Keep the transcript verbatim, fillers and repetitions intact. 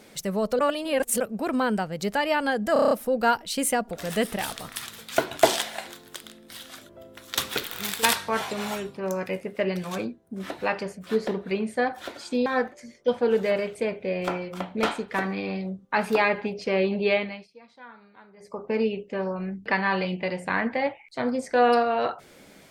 Votul Olini, gurmanda vegetariană, dă fuga și se apucă de treabă. Îmi plac foarte mult rețetele noi, îmi place să fiu surprinsă și tot felul de rețete mexicane, asiatice, indiene și așa am, am descoperit canale interesante și am zis că